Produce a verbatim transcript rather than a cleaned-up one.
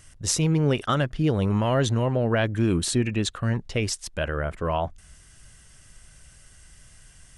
The seemingly unappealing Mars Normal Ragu suited his current tastes better after all.